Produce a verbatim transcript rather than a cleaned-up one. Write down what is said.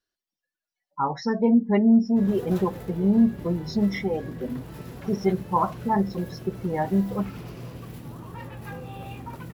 Außerdem können sie die endokrinen Drüsen schädigen. Sie sind fortpflanzungsgefährdend und